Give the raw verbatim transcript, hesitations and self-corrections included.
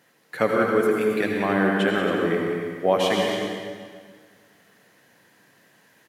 Covered with ink and mire generally, washing